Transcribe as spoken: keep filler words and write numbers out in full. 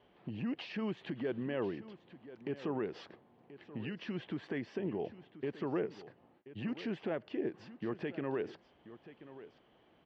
You choose to get married, it's a risk. You choose to stay single, it's a risk. You choose to have kids, you're taking a risk.